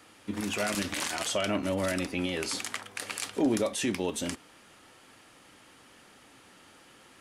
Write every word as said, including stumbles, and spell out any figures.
Everything's round in here now, so I don't know where anything is. Oh, we got two boards in.